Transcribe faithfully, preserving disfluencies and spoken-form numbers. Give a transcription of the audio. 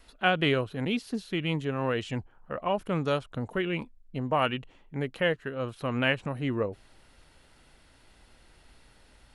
ideals in each succeeding generation are often thus concretely embodied in the character of some national hero.